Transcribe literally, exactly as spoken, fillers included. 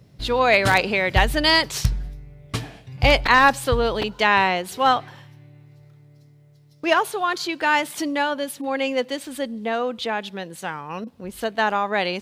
joy right here, doesn't it? It absolutely does. Well, we also want you guys to know this morning that this is a no judgment zone. We said that already,